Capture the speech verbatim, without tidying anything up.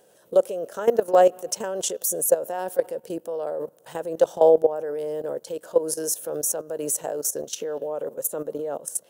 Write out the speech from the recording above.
looking kind of like the townships in South Africa. People are having to haul water in or take hoses from somebody's house and share water with somebody else.